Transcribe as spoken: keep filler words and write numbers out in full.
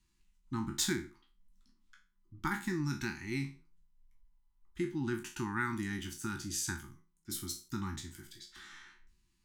Number two, back in the day, people lived to around the age of thirty-seven. This was the nineteen fifties.